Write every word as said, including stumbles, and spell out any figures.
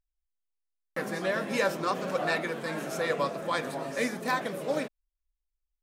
In there, he has nothing but negative things to say about the fighters, and he's attacking Floyd.